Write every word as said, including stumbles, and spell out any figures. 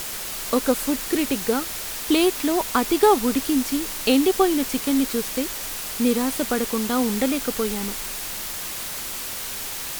ఒక ఫుడ్ క్రిటిక్గా, ప్లేట్లో అతిగా ఉడికించి ఎండిపోయిన చికెన్ని చూస్తే నిరాశపడకుండా ఉండలేకపోయాను.